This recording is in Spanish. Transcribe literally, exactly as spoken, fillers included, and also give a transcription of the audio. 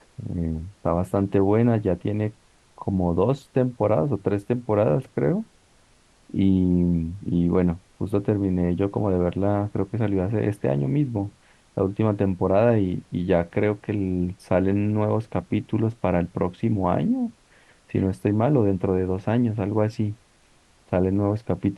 Eh, está bastante buena, ya tiene como dos temporadas o tres temporadas, creo. Y, y bueno, justo terminé yo como de verla, creo que salió hace este año mismo, la última temporada, y, y ya creo que el- salen nuevos capítulos para el próximo año, si no estoy mal, o dentro de dos años, algo así. Salen nuevos capítulos.